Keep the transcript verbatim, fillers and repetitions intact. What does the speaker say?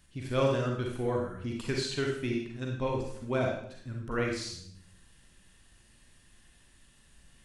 He fell down before her. He kissed her feet, and both wept, embracing.